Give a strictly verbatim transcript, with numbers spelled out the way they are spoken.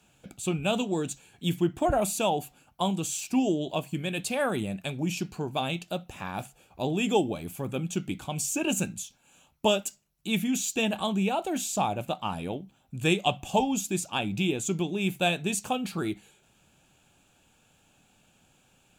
So in other words, if we put ourselves on the stool of humanitarian, and we should provide a path, a legal way for them to become citizens. But if you stand on the other side of the aisle, they oppose this idea, so believe that this country